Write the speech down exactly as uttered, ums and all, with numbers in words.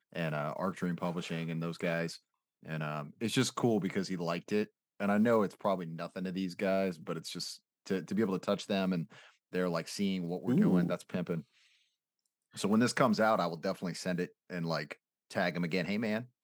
and uh, Archery Publishing and those guys. And um, it's just cool because he liked it. And I know it's probably nothing to these guys, but it's just to, to be able to touch them and they're like seeing what we're Ooh. doing. That's pimping. So when this comes out, I will definitely send it and like tag him again. Hey man,